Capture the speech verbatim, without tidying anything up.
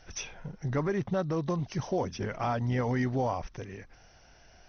Говорить надо о Дон Кихоте, а не о его авторе.